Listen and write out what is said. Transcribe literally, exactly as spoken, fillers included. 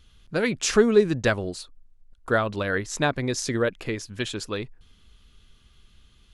Very truly the devil's, growled Larry, snapping his cigarette case viciously.